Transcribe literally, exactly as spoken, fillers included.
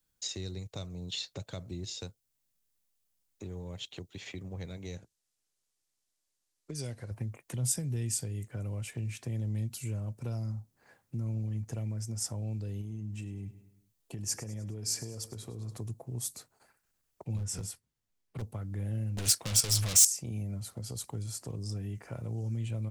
descer lentamente da cabeça, eu acho que eu prefiro morrer na guerra. Pois é, cara, tem que transcender isso aí, cara. Eu acho que a gente tem elementos já pra não entrar mais nessa onda aí de que eles querem adoecer as pessoas a todo custo, com Uhum. essas propagandas, com essas vacinas, com essas coisas todas aí, cara. O homem já não